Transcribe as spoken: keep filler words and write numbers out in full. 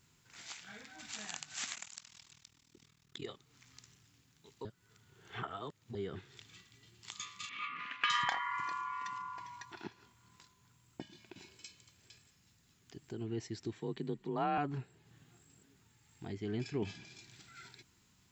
Kiểu hảo bây giờ tentando ver se estufou aqui do outro lado, mas ele entrou.